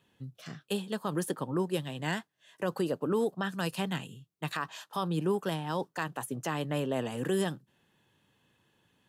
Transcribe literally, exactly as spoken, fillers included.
เอ๊ะแล้วความรู้สึกของลูกยังไงนะเราคุยกับลูกมากน้อยแค่ไหนนะคะพอมีลูกแล้วการตัดสินใจในหลายๆเรื่อง